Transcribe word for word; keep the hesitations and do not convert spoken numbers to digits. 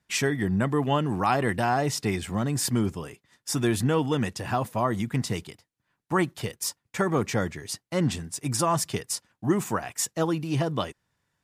sure your number one ride or die stays running smoothly, so there's no limit to how far you can take it. Brake kits, turbochargers, engines, exhaust kits, roof racks, L E D headlights.